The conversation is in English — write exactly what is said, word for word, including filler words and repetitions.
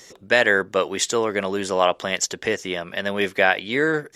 better, but we still are going to lose a lot of plants to Pythium. And then we've got year